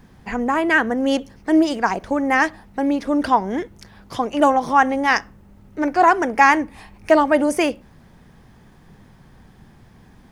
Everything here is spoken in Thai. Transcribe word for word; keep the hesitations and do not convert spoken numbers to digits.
ทำได้นะมันมีมันมีอีกหลายทุนนะมันมีทุนของของอีกโรงละครนึงอ่ะมันก็รับเหมือนกันแกลองไปดูสิ